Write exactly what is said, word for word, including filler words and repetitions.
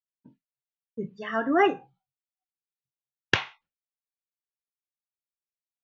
อึดยาวด้วย